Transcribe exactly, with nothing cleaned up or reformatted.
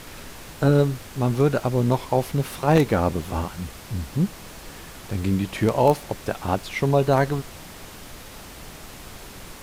Ähm, man würde aber noch auf eine Freigabe warten. Mhm. Dann ging die Tür auf, ob der Arzt schon mal da gewesen